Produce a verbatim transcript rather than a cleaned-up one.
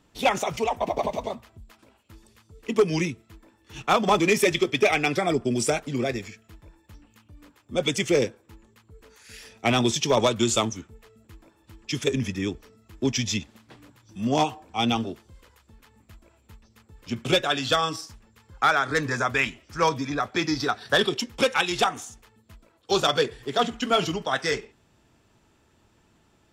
qui est en sa violence, il peut mourir. À un moment donné, il s'est dit que peut-être en entrant dans le Congo, ça, il aura des vues. Mais petit frère, en Angola, si tu vas avoir deux cents vues, tu fais une vidéo où tu dis, moi, en Angola, je prête allégeance à la reine des abeilles, Fleur de Lys, la P D G là. C'est-à-dire que tu prêtes allégeance aux abeilles. Et quand tu, tu mets un genou par terre,